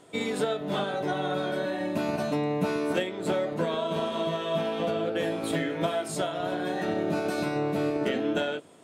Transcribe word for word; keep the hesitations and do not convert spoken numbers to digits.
of my life, things are brought into my sight.